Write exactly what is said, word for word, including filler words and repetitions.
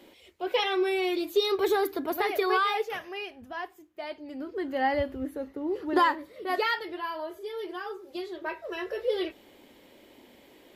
Пока мы летим, пожалуйста, поставьте мы, лайк. Мы, мы двадцать пять минут набирали эту высоту. Да. Я набирала, он сидел, играл в Genshin Impact на моем компьютере.